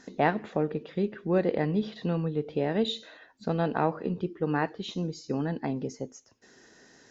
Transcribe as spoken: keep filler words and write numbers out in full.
Im Erbfolgekrieg wurde er nicht nur militärisch, sondern auch in diplomatischen Missionen eingesetzt.